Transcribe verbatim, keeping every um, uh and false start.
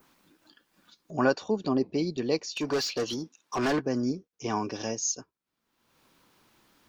On la trouve dans les pays de l'ex-Yougoslavie, en Albanie et en Grèce.